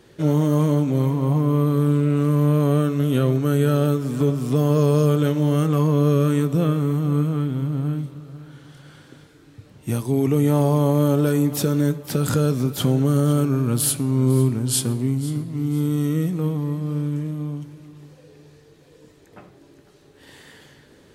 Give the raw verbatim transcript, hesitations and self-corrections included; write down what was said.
يوم يعض الظالم على يديه يقول يا ليتني اتخذت مع الرسول سبيلا